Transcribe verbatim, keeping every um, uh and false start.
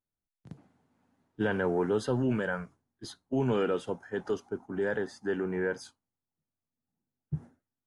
La nebulosa Boomerang es uno de los objetos peculiares del universo.